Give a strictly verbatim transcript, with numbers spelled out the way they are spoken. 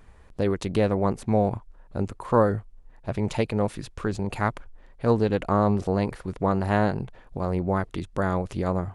They were together once more, and the Crow, having taken off his prison cap, held it at arm's length with one hand, while he wiped his brow with the other.